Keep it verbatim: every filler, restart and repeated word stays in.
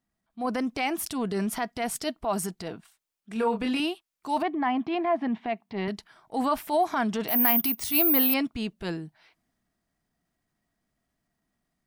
More than ten students had tested positive. Globally, COVID nineteen has infected over four hundred ninety-three million people.